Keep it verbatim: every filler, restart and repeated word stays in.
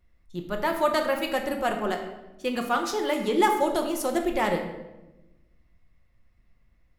இப்பதான் போட்டோகிராஃபி கத்துருப்பாரு போல. எங்க ஃபங்க்ஷன்ல எல்லா போட்டோவையும் சொதப்பிட்டாரு.